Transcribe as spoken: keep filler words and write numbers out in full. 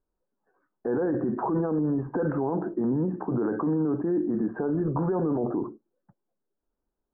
Elle a été première ministre adjointe et ministre de la Communauté et des Services gouvernementaux.